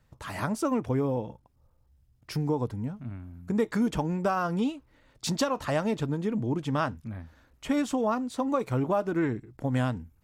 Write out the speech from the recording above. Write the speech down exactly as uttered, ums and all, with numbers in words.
다양성을 보여준 거거든요. 음. 근데 그 정당이 진짜로 다양해졌는지는 모르지만 네. 최소한 선거의 결과들을 보면